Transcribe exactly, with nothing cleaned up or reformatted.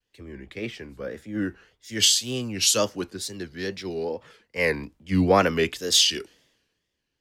communication. But if you're if you're seeing yourself with this individual and you want to make this shit